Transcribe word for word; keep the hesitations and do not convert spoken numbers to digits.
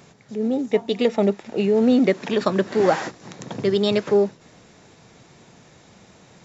You mean the piglet from the you mean the piglet from the Pooh ah the Winnie and the Pooh